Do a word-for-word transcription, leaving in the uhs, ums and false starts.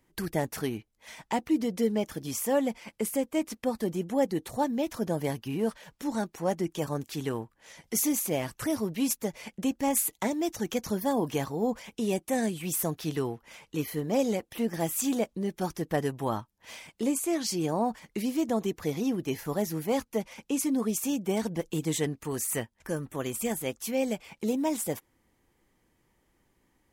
tout intrus. À plus de deux mètres du sol, sa tête porte des bois de trois mètres d'envergure pour un poids de quarante kilos. Ce cerf très robuste dépasse un mètre quatre-vingts au garrot et atteint huit cents kilos. Les femelles, plus graciles, ne portent pas de bois. Les cerfs géants vivaient dans des prairies ou des forêts ouvertes et se nourrissaient d'herbes et de jeunes pousses. Comme pour les cerfs actuels, les mâles savent